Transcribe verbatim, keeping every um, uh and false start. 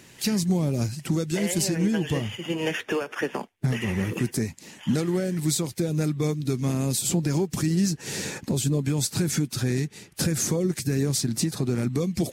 quinze mois là. Tout va bien, eh, il fait ses nuits ou pas? Je suis une lève-tôt à présent. Ah bon, bah, écoutez, Nolwenn, vous sortez un album demain. Ce sont des reprises dans une ambiance très feutrée, très folk. D'ailleurs, c'est le titre de l'album. Pourquoi